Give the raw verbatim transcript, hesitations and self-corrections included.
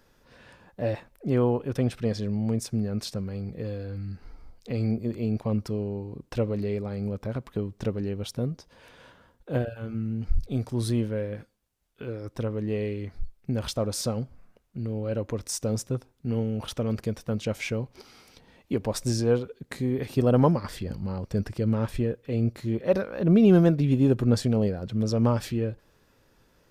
É, eu, eu tenho experiências muito semelhantes também, um, em, enquanto trabalhei lá em Inglaterra, porque eu trabalhei bastante. Um, inclusive, uh, trabalhei na restauração, no aeroporto de Stansted, num restaurante que entretanto já fechou. E eu posso dizer que aquilo era uma máfia, uma autêntica máfia, em que era, era minimamente dividida por nacionalidades, mas a máfia